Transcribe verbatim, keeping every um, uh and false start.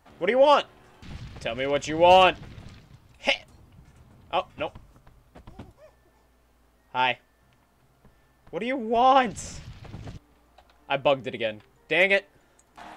What do you want? Tell me what you want. Hey. Oh, no. Hi. What do you want? I bugged it again. Dang it.